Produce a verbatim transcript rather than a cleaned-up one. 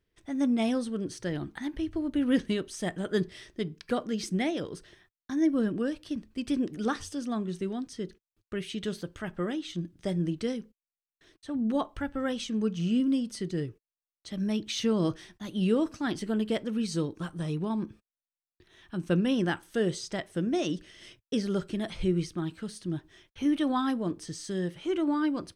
then the nails wouldn't stay on. And then people would be really upset that they'd, they'd got these nails and they weren't working. They didn't last as long as they wanted. But if she does the preparation, then they do. So what preparation would you need to do to make sure that your clients are going to get the result that they want? And for me, that first step for me is looking at who is my customer. Who do I want to serve? Who do I want to